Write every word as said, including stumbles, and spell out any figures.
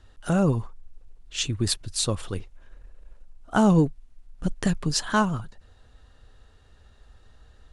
"Oh," she whispered softly. "Oh, but that was hard."